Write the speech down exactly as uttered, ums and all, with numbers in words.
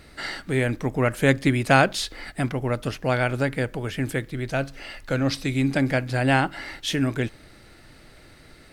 Vull dir, hem procurat fer activitats, hem procurat tots plegats que poguessin fer activitats que no estiguin tancats allà, sinó que